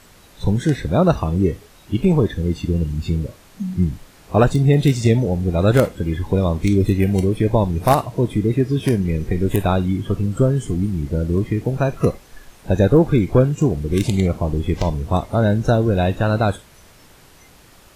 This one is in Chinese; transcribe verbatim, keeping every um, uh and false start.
从事什么样的行业，一定会成为其中的明星的。嗯，好了，今天这期节目我们就聊到这儿。这里是互联网第一留学节目《留学爆米花》，获取留学资讯、免费留学答疑、收听专属于你的留学公开课，大家都可以关注我们的微信订阅号“留学爆米花”。当然，在未来加拿大